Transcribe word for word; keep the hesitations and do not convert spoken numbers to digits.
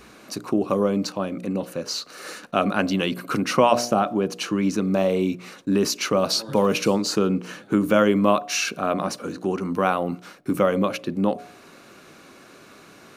to call her own time in office. Um, and, you know, you can contrast that with Theresa May, Liz Truss, Boris Johnson, who very much, um, I suppose Gordon Brown, who very much did not